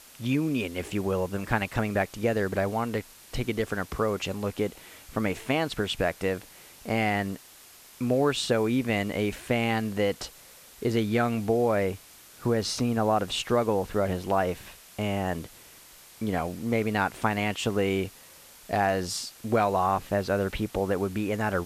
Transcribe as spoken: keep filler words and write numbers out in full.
union, if you will, of them kind of coming back together. But I wanted to take a different approach and look at from a fan's perspective, and more so even a fan that is a young boy who has seen a lot of struggle throughout his life, and, you know, maybe not financially as well off as other people that would be in that